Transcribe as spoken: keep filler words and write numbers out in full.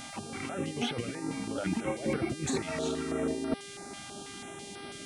Ràdio Sabadell noranta-quatre punt sis.